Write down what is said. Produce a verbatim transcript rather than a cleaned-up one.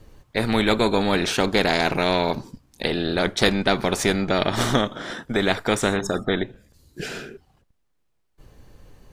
Es muy loco como el Joker agarró el ochenta por ciento de las cosas de esa peli.